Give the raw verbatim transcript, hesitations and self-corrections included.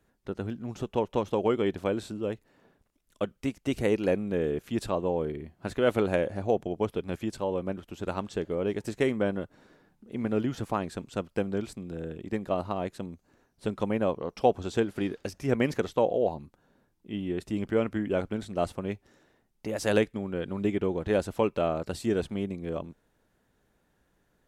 Der, der nu står, står, står rykker i det fra alle sider, ikke? Og det, det kan et eller andet øh, fireogtredive-årig... Han skal i hvert fald have, have hår på brystet, den her fireogtredive-årige mand, hvis du sætter ham til at gøre det, ikke? Altså, det skal egentlig være en, en med noget livserfaring, som, som David Nielsen øh, i den grad har, ikke? Som, som kommer ind og, og tror på sig selv. Fordi altså, de her mennesker, der står over ham, i øh, Stig Inge Bjørneby, Jakob Nielsen, Lars Forné, det er altså heller ikke nogen, øh, nogen nikkedukker. Det er altså folk, der, der siger deres mening øh, om...